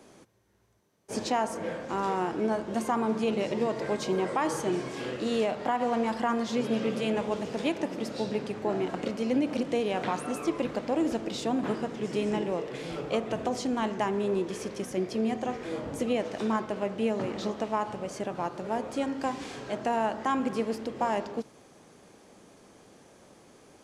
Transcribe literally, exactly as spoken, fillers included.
Сейчас на, на самом деле лед очень опасен, и правилами охраны жизни людей на водных объектах в Республике Коми определены критерии опасности, при которых запрещен выход людей на лед. Это толщина льда менее десяти сантиметров, цвет матово-белый, желтоватого, сероватого оттенка. Это там, где выступает кусок.